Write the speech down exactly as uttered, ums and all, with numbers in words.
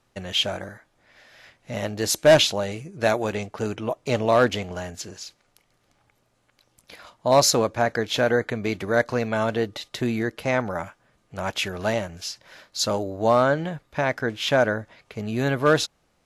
in a shutter, and especially that would include enlarging lenses. Also, a Packard shutter can be directly mounted to your camera, not your lens. So one Packard shutter can universally